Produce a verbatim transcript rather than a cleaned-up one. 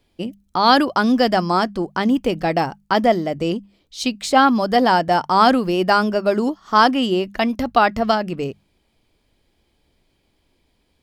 ಆರು ಅಂಗದ ಮಾತು ಅನಿತೆ ಗಡ ಅದಲ್ಲದೆ ಶಿಕ್ಷಾ ಮೊದಲಾದ ಆರು ವೇದಾಂಗಗಳೂ ಹಾಗೆಯೇ ಕಂಠಪಾಠವಾಗಿವೆ.